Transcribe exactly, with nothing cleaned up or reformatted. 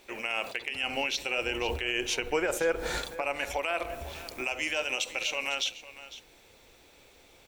Una pequeña muestra de lo que se puede hacer para mejorar la vida de las personas